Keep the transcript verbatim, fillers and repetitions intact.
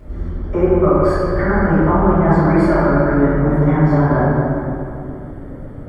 Big Books currently only has a reseller agreement with Amazon.